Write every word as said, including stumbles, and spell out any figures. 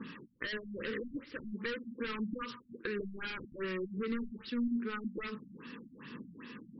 Euh, en fait, peu importe la euh, génération, peu importe